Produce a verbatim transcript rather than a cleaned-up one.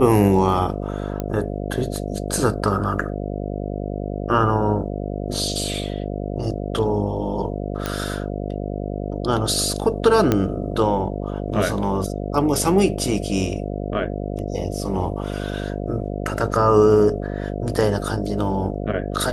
分は、えっと、いつ、いつだったかな。あの、えっと、あの、スコットランドのはい。その寒寒い地域はい。で、その、うん戦うみたいな感じのはい。